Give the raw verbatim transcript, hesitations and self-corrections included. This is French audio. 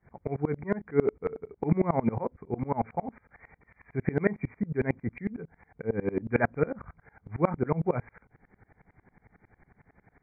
on voit bien que, euh, au moins en Europe, au moins en France, ce phénomène suscite de l'inquiétude, euh, de la peur, voire de l'angoisse.